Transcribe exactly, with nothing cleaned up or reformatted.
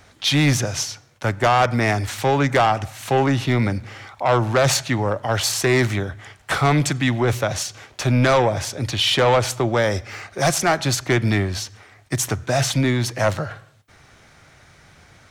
Jesus, the God-man, fully God, fully human, our rescuer, our Savior, come to be with us, to know us, and to show us the way. That's not just good news. It's the best news ever.